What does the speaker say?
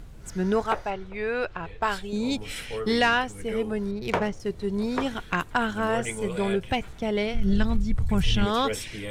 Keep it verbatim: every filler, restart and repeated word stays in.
n'aura pas lieu à Paris. La cérémonie va se tenir à Arras, dans le Pas-de-Calais, lundi prochain.